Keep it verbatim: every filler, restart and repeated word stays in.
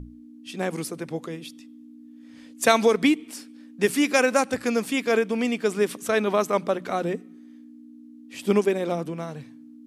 și n-ai vrut să te pocăiești. Ți-am vorbit de fiecare dată când în fiecare duminică îți lăsai nevasta în parcare și tu nu veneai la adunare.